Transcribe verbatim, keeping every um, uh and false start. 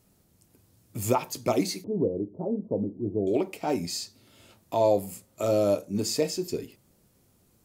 That's basically where it came from. It was all a case of uh, necessity.